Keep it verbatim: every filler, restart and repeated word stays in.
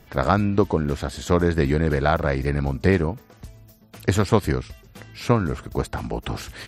tragando con los asesores de Yone Belarra e Irene Montero. Esos socios son los que cuestan votos